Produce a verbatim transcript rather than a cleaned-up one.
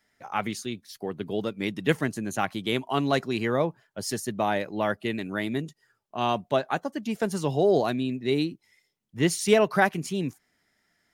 obviously scored the goal that made the difference in this hockey game. Unlikely hero, assisted by Larkin and Raymond. Uh, but I thought the defense as a whole, I mean, they, this Seattle Kraken team